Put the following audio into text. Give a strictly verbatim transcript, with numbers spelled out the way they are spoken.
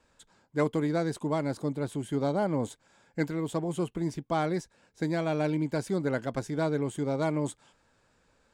de autoridades cubanas contra sus ciudadanos. Entre los abusos principales señala la limitación de la capacidad de los ciudadanos